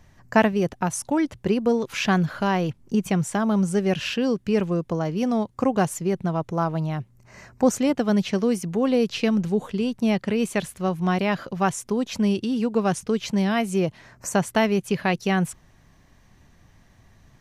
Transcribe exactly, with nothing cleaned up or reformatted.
Корвет «Аскольд» прибыл в Шанхай и тем самым завершил первую половину кругосветного плавания. После этого началось более чем двухлетнее крейсерство в морях Восточной и Юго-Восточной Азии в составе Тихоокеанского